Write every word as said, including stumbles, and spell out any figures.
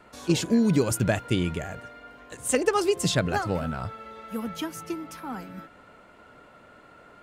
és úgy oszt be téged. Szerintem az viccesebb lett volna. You're just in time.